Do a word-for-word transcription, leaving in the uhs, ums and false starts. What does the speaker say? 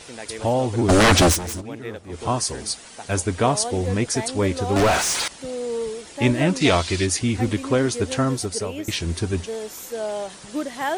Paul, who emerges one of the apostles, as the gospel makes its way to the west. In Antioch it is he who declares the terms of salvation to the Jews.